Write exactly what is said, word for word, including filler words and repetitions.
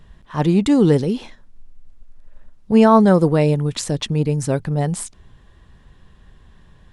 How do you do, Lily? We all know the way in which such meetings are commenced.